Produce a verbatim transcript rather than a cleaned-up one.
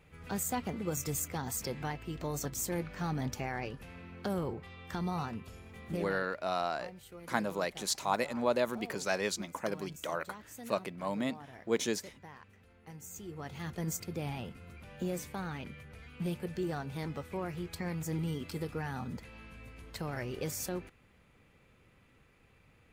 A second was disgusted by people's absurd commentary. Oh, come on. Where, uh, kind of like just taught it and whatever, because that is an incredibly dark fucking moment, which is... and see what happens today. He is fine. They could be on him before he turns a knee to the ground. Tori is so...